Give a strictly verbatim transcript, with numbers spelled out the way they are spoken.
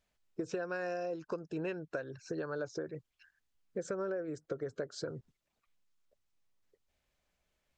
que se llama El Continental, se llama la serie. Esa no la he visto, que esta acción.